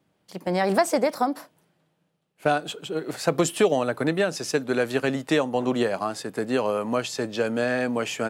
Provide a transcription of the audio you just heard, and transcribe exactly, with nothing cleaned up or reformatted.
Philippe Magnier, il va céder, Trump ? Enfin, sa posture, on la connaît bien, c'est celle de la virilité en bandoulière. Hein, c'est-à-dire, euh, moi je cède jamais, moi je suis